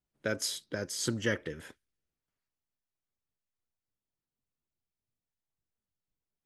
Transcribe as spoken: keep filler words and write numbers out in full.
That's that's subjective.